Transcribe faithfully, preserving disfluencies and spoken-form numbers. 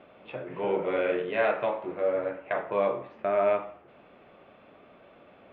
Chat with Go her. over, yeah, talk to her, help her out with stuff.